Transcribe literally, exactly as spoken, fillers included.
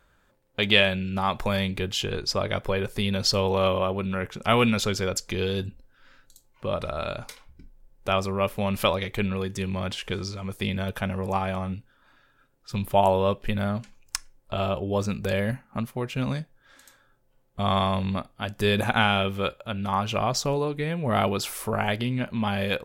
again, not playing good shit. So like I played Athena solo. I wouldn't rec- I wouldn't necessarily say that's good, but uh, that was a rough one. Felt like I couldn't really do much because I'm Athena. Kind of rely on some follow up, you know. Uh, wasn't there, unfortunately. Um, I did have a Najah solo game where I was fragging my